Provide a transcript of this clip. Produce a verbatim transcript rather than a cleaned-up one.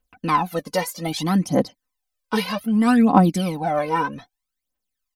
Now, with the destination entered, I have no idea where I am.